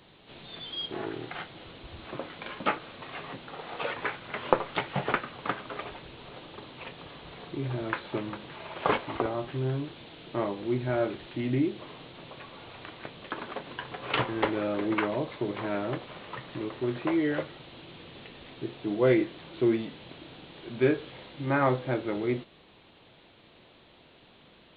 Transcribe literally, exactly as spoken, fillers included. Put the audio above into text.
We have some documents. Oh, we have a C D. And uh, we also have, look what's here. It's the weight. So we, this mouse has a weight